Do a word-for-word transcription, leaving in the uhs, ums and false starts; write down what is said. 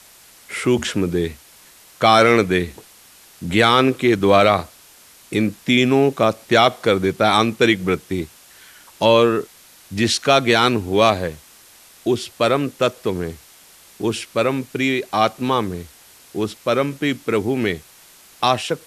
सूक्ष्म देह, कारण देह, ज्ञान के द्वारा इन तीनों का त्याग कर देता है, आंतरिक वृत्ति। और जिसका ज्ञान हुआ है उस परम तत्व में, उस परम प्रिय आत्मा में, उस परम प्रिय प्रभु में आसक्त